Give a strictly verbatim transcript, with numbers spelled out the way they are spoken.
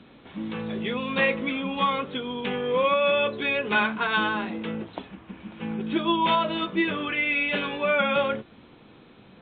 You make me want to open my eyes to all the beauty